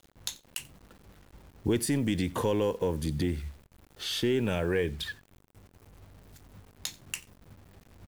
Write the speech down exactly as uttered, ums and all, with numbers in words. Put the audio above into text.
Wetin be the color of the day? Shey na red.